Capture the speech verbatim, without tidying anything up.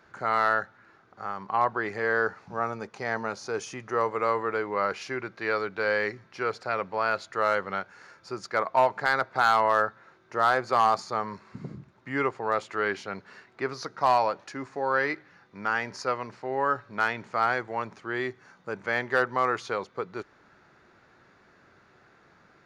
car. Um, Aubrey Hare running the camera says she drove it over to uh, shoot it the other day. Just had a blast driving it. So it's got all kind of power, drives awesome, beautiful restoration. Give us a call at two four eight, nine seven four, nine five one three. Let Vanguard Motor Sales put this